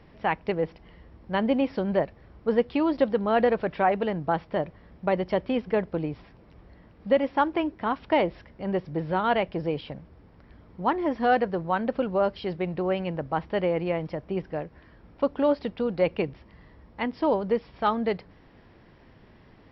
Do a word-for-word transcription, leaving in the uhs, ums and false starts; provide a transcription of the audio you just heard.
activist Nandini Sundar was accused of the murder of a tribal in Bastar by the Chhattisgarh police. There is something Kafkaesque in this bizarre accusation. One has heard of the wonderful work she has been doing in the Bastar area in Chhattisgarh for close to two decades, and so this sounded